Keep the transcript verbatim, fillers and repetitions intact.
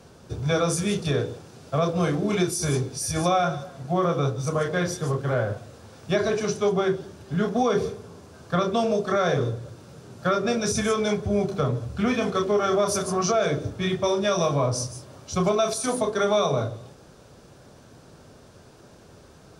для развития родной улицы, села, города Забайкальского края. Я хочу, чтобы любовь к родному краю, к родным населенным пунктам, к людям, которые вас окружают, переполняла вас, чтобы она все покрывала.